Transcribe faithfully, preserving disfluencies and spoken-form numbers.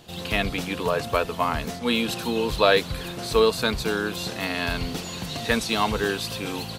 can be utilized by the vines. We use tools like soil sensors and tensiometers to